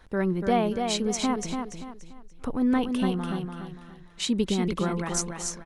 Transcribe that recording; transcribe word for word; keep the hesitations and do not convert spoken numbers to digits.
During the day, she was happy, but when night came on, she began to grow restless.